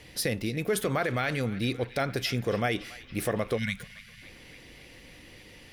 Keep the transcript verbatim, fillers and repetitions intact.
Senti, in questo mare magnum di ottantacinque ormai di formatori